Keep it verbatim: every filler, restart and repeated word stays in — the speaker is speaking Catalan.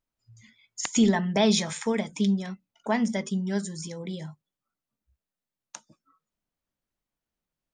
Si l'enveja fóra tinya, quants de tinyosos hi hauria!